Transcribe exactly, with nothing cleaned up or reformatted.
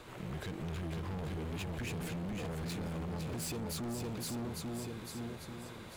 Wir könnten natürlich auch über welche Bücher, für Bücher, ein bisschen zu, zu, zu, zu, zu, zu.